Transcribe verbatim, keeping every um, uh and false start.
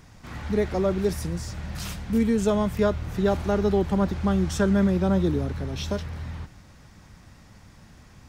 direkt alabilirsiniz. Büyüdüğü zaman fiyat fiyatlarda da otomatikman yükselme meydana geliyor arkadaşlar.